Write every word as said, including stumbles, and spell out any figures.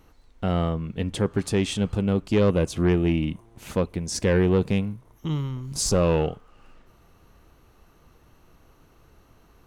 um, interpretation of Pinocchio that's really fucking scary looking. Mm. So